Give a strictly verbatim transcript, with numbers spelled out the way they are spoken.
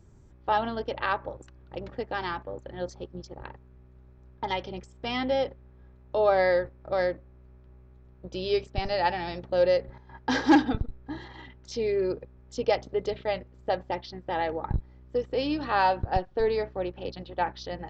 If I want to look at apples, I can click on apples and it'll take me to that. And I can expand it or or de-expand it, I don't know, implode it to to get to the different subsections that I want. So say you have a thirty or forty page introduction